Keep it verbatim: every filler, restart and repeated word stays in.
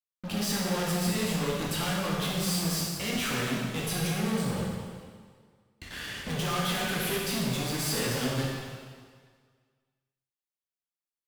He symbolizes Israel at the time of Jesus' entry into Jerusalem. In John chapter fifteen, Jesus says,